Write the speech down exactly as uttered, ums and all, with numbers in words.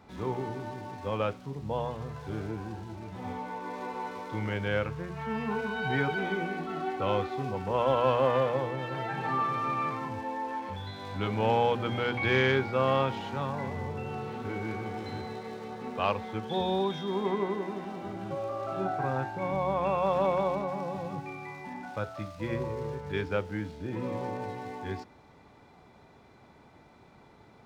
Dans la tourmente, tout m'énerve et tout m'irrite en ce moment. Le monde me désenchante par ce beau jour de printemps. Fatigué, désabusé,